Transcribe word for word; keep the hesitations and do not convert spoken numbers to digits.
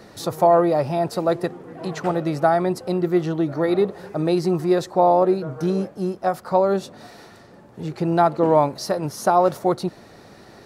Safari, I hand selected each one of these diamonds, individually graded, amazing V S quality, D E F colors. You cannot go wrong. Set in solid fourteen.